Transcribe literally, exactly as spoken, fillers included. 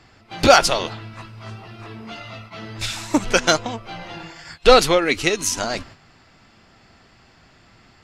Battle! What the hell? Don't worry, kids. I